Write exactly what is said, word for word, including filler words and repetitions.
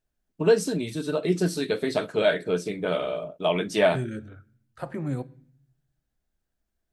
不认识你就知道，诶，这是一个非常可爱可亲的老人家。对对对，他并没有